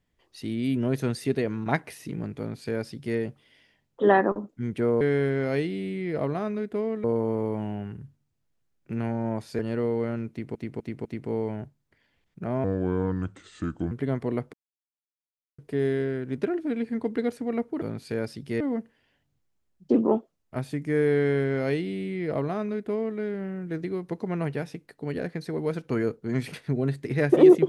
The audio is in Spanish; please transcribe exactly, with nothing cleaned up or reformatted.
Sí, no, y son siete máximo, entonces, así que Claro. yo eh, ahí hablando y todo, lo- no sé, ñero, weón, tipo, tipo, tipo, tipo, no, weón, es que se complican por las puras, que literal se eligen complicarse por las puras, entonces, así que, bueno, Tipo, así que ahí hablando y todo, le- les digo, pues como no, ya, así que como ya déjense, weón, voy a hacer todo yo, bueno, esta idea así, así.